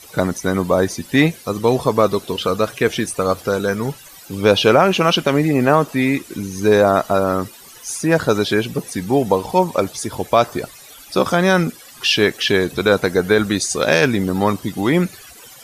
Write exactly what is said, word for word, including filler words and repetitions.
כאן אצלנו ב-איי סי טי. אז ברוך הבא דוקטור שדך, כיף שהצטרפת אלינו. והשאלה הראשונה שתמיד עניינה אותי זה השיח הזה שיש בציבור ברחוב על פסיכופתיה. לצורך העניין, כש, כש, אתה יודע, אתה גדל בישראל עם המון פיגועים,